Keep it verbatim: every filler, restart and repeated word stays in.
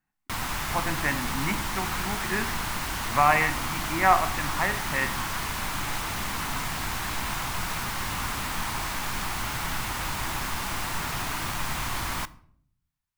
potenziell nicht so klug ist, weil die eher aus dem Halbfeld